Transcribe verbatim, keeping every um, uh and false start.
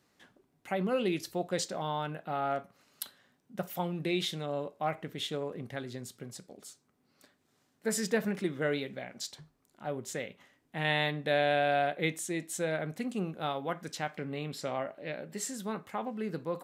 Primarily, it's focused on uh, the foundational artificial intelligence principles. This is definitely very advanced, I would say. And uh, it's, it's uh, I'm thinking uh, what the chapter names are. Uh, this is one probably the book